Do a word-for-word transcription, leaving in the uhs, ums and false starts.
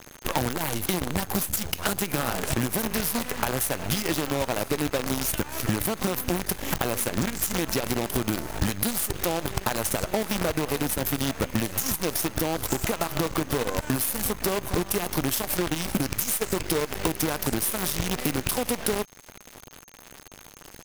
en live et en acoustique intégrale. Le vingt-deux août à la salle Guy et Génor à la Pénébaniste. Le vingt-neuf août à la salle multimédia de l'Entre-deux. Le deux septembre à la salle Henri Madoré de Saint-Philippe. Le dix-neuf septembre au Cabardoc au Port. Le seize octobre au théâtre de Champfleury. Le dix-sept octobre au théâtre de Saint-Gilles et le trente octobre